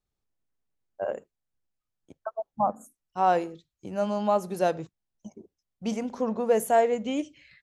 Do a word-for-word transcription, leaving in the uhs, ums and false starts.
Ee, inanılmaz. Hayır, inanılmaz güzel bir film. Bilim kurgu vesaire değil.